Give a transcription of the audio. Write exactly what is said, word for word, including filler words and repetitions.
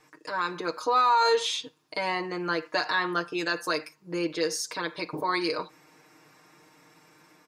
um, do a collage, and then like the I'm Lucky, that's like they just kind of pick for you.